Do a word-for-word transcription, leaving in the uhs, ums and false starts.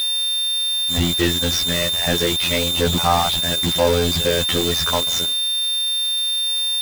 The businessman has a change of heart and follows her to Wisconsin.